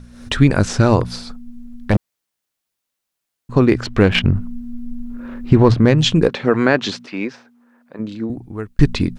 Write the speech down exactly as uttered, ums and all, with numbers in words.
between ourselves and holy expression. He was mentioned at Her Majesty's, and you were pitied.